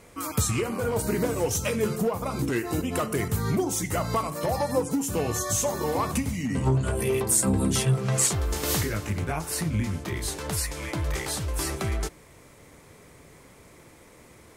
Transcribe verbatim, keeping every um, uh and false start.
Siempre los primeros en el cuadrante. Ubícate. Música para todos los gustos. Solo aquí. Monolith Solutions. Creatividad sin límites. Sin límites.